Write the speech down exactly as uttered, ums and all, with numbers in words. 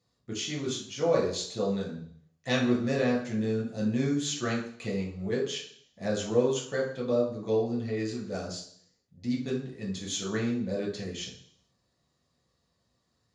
But she was joyous till noon. And with mid-afternoon a new strength came, which, as Rose crept above the golden haze of dusk, deepened into serene meditation.